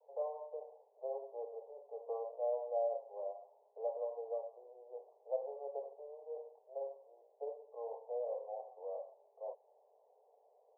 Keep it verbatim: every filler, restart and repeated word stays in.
Donc, donc je vous dis que bonheur à la fois. La blonde est gentille, la brune est belle fille, mais je suis bête pour faire mon choix. Quand